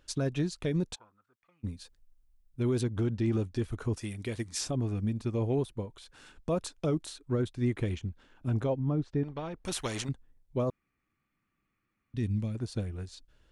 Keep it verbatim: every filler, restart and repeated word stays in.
sledges came the turn of the ponies. There was a good deal of difficulty in getting some of them into the horse box, but Oates rose to the occasion and got most in by persuasion, while in by the sailors.